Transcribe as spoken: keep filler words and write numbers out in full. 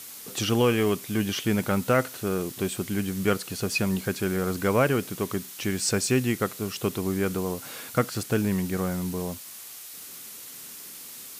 Тяжело ли вот люди шли на контакт, то есть вот люди в Бердске совсем не хотели разговаривать, ты только через соседей как-то что-то выведывала. Как с остальными героями было?